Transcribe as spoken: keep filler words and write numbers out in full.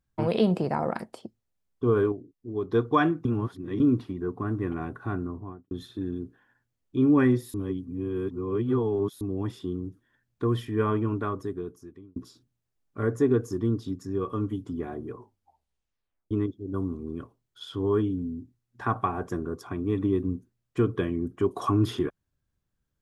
从硬体到软体。对，我的观点，我从硬体的观点来看的话，就是因为每个所有模型都需要用到这个指令集，而这个指令集只有 N V D I 有，那些都没有，所以它把整个产业链就等于就框起来。